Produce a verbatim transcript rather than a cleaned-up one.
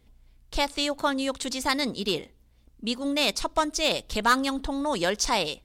캐시 호컬 뉴욕 주지사는 일 일 미국 내 첫 번째 개방형 통로 열차에